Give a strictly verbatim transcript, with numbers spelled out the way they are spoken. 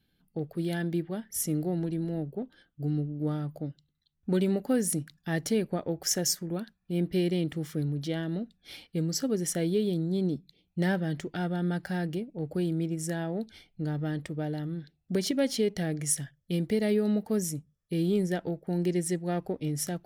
okuyambibwa singa omulimu ogwo gumuggwaako. Buli mukozi ateekwa okusasulwa empeera entuufu emujaamu emusobozesa ye yennyini n'abantu ab'amaka ge okweyimirizaawo ng'abantu balamu. Bwe kiba kyetaagisa, empeera y'omukozi eyinza okwongerezebwako ensaku